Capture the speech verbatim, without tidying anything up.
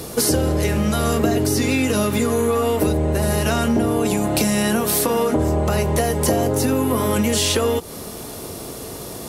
In the backseat of your Rover that I know you can't afford, bite that tattoo on your shoulder.